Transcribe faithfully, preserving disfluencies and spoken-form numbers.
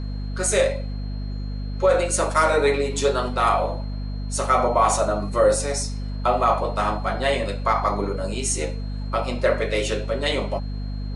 Kasi, pwedeng sa para-religion ng tao, sa kababasa ng verses, ang mapuntahan pa niya yung nagpapagulo ng isip, ang interpretation pa niya yung